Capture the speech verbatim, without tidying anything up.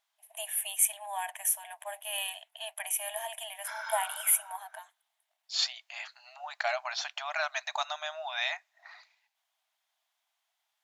difícil mudarte solo porque el precio de los alquileres son carísimos acá. Sí, es muy caro, por eso yo realmente cuando me mudé